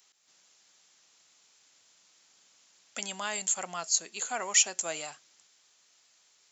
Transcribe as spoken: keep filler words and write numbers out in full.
понимаю информацию и хорошая твоя